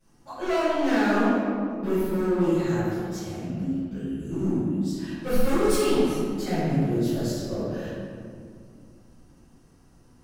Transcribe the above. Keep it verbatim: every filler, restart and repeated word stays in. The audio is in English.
No, no. Before we have Tempe Blues. The fourteenth Tempe Blues Festival.